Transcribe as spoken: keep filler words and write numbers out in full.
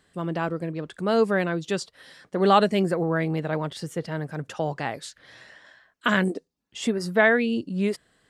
Mom and Dad were going to be able to come over, and I was just, there were a lot of things that were worrying me that I wanted to sit down and kind of talk out. And she was very used